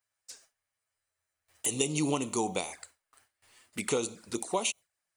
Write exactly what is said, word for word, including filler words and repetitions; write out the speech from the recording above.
And then you want to go back, because the question